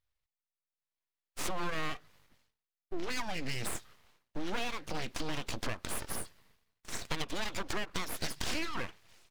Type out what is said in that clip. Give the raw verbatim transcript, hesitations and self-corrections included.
for uh, really these radically political purposes. And the political purpose is pure